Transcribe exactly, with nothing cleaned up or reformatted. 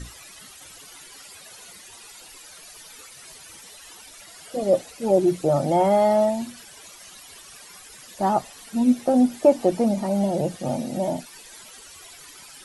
そう、そうですよね。いや、本当にチケット手に入らないですもんね。